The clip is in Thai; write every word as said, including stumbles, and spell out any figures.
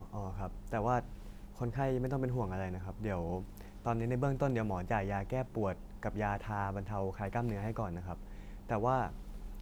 อ๋อครับแต่ว่าคนไข้ไม่ต้องเป็นห่วงอะไรนะครับเดี๋ยวตอนนี้ในเบื้องต้นเดี๋ยวหมอจ่ายยาแก้ปวดกับยาทาบรรเทาคลายกล้ามเนื้อให้ก่อนนะครับแต่ว่า